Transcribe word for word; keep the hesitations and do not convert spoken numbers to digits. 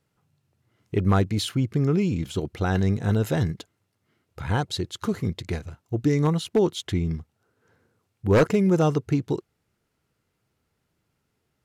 It might be sweeping leaves or planning an event. Perhaps it's cooking together or being on a sports team. Working with other people